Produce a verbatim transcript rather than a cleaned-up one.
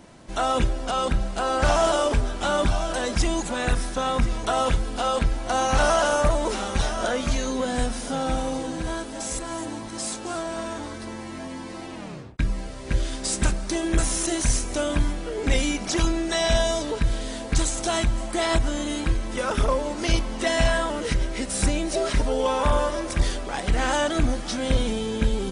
Oh, oh, oh, oh, a U F O. Oh, oh, oh, a U F O. Another side of this world. Stuck in my system, need you now. Just like gravity, you hold me down. It seems you have a wand right out of my dream.